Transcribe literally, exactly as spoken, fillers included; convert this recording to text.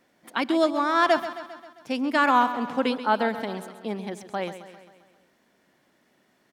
I do a lot of taking God off and putting other things in his place.